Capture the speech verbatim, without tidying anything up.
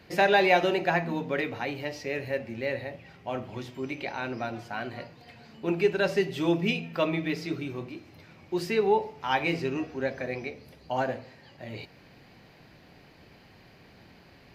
खेसारी यादव ने कहा कि वो बड़े भाई हैं, शेर है, दिलेर है और भोजपुरी के आन बान शान है। उनकी तरफ से जो भी कमी बेसी हुई होगी उसे वो आगे ज़रूर पूरा करेंगे। और